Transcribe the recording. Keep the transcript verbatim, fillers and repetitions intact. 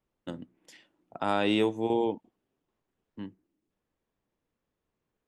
Ah, aí eu vou. Hum.